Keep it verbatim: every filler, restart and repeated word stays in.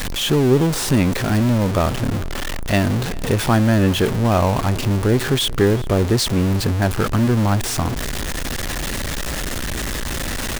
She'll little think I know about him, and, if I manage it well, I can break her spirit by this means and have her under my thumb.